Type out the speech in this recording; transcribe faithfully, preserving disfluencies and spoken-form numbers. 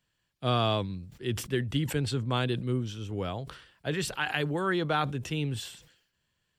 Um, it's their defensive-minded moves as well. I just I, I worry about the team's